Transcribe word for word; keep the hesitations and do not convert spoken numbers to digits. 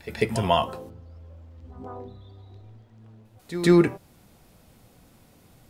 picked him up. Dude.